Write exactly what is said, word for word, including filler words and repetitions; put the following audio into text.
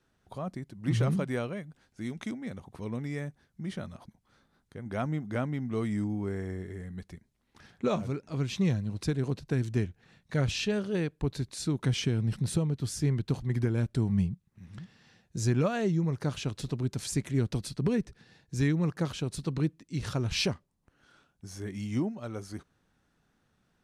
דמוקרטית, בלי שאף אחד ייהרג, זה איום קיומי, אנחנו כבר לא נהיה מי שאנחנו. כן? גם אם, גם אם לא יהיו אה, אה, מתים. לא, אבל, אבל שנייה, אני רוצה לראות את ההבדל. כאשר אה, פוצצו, כאשר נכנסו המטוסים בתוך מגדלי התאומים, mm-hmm. זה לא היה איום על כך שארצות הברית תפסיק להיות ארצות הברית, זה איום על כך שארצות הברית היא חלשה. זה איום על הזיכרון.